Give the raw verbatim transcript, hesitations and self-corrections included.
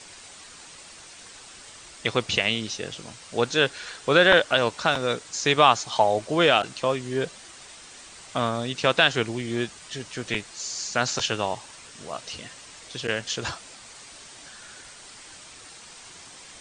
也会便宜一些，是吧？我这我在这，哎呦，看个 C bus 好贵啊，一条鱼，嗯，一条淡水鲈鱼就就得三四十刀，我天，这是人吃的。